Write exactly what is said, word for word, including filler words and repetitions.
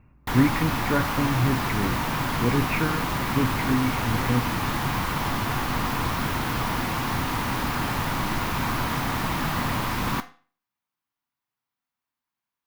Reconstructing History, Literature, History, and Culture.